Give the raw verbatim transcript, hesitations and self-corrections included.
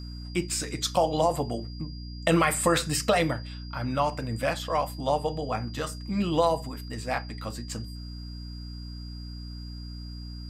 It's, it's called Lovable. And my first disclaimer, I'm not an investor of Lovable. I'm just in love with this app because it's a